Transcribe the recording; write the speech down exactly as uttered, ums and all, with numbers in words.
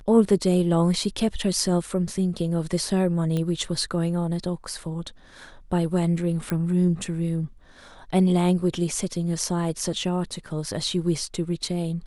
All the day long she kept herself from thinking of the ceremony which was going on at Oxford, by wandering from room to room, and languidly setting aside such articles as she wished to retain,